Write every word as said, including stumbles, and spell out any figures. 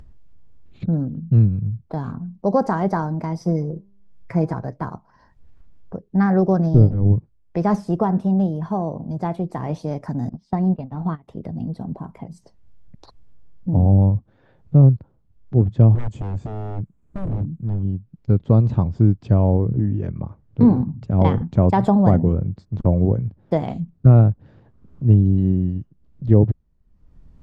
嗯，嗯，对啊，不过找一找应该是可以找得到。不，那如果你对我，比较习惯听力以后，你再去找一些可能深一点的话题的那一种 podcast。嗯哦，那我比较好奇的是，嗯，嗯你的专长是教语言嘛？对不对？嗯，对教啊，教教中文，外国人中文。对。那你有